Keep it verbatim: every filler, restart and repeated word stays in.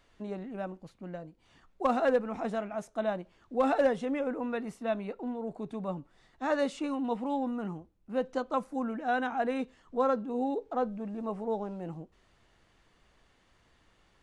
الإمام القسطلاني، وهذا ابن حجر العسقلاني، وهذا جميع الأمة الإسلامية، انظروا كتبهم. هذا شيء مفروغ منه، فالتطفل الآن عليه ورده رد لمفروغ منه.